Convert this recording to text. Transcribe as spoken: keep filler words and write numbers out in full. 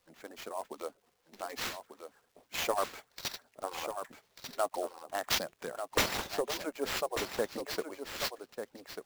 and finish it off with a nice, off with a sharp, uh, sharp knuckle accent there. So those are just some of the techniques that we some of the techniques that